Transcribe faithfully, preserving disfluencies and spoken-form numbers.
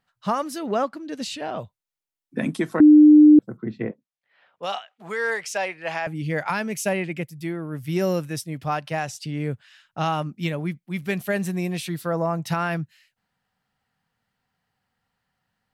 Hamza, welcome to the show. Thank you for appreciate it. Well, we're excited to have you here. I'm excited to get to do a reveal of this new podcast to you. Um, you know, we've, we've been friends in the industry for a long time.